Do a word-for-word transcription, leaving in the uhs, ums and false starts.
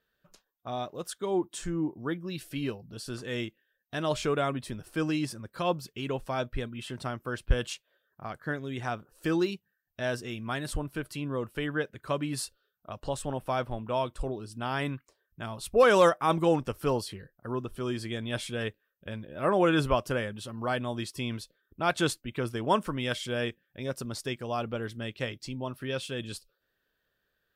Uh, let's go to Wrigley Field. This is a N L showdown between the Phillies and the Cubs, eight oh five p m Eastern time first pitch. Uh, currently, we have Philly as a minus one fifteen road favorite. The Cubbies, uh, plus one oh five home dog. Total is nine. Now, spoiler, I'm going with the Phils here. I rode the Phillies again yesterday, and I don't know what it is about today. I'm just I'm riding all these teams, not just because they won for me yesterday. I think that's a mistake a lot of bettors make. Hey, team won for yesterday, just